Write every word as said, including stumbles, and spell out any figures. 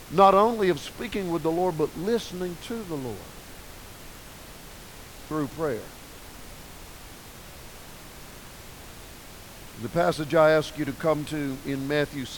Not only of speaking with the Lord, but listening to the Lord through prayer. The passage I ask you to come to in Matthew